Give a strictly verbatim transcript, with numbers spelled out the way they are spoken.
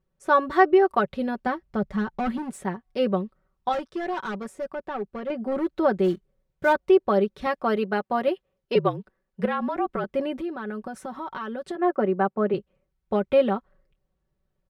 ସମ୍ଭାବ୍ୟ କଠିନତା ତଥା ଅହିଂସା ଏବଂ ଐକ୍ୟର ଆବଶ୍ୟକତା ଉପରେ ଗୁରୁତ୍ୱ ଦେଇ ପ୍ରତି ପରୀକ୍ଷା କରିବା ପରେ ଏବଂ ଗ୍ରାମର ପ୍ରତିନିଧିମାନଙ୍କ ସହ ଆଲୋଚନା କରିବା ପରେ ପଟେଲ